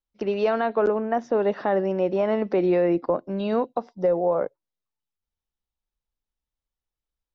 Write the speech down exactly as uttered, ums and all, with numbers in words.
Escribía una columna sobre jardinería en el periódico "News of the World".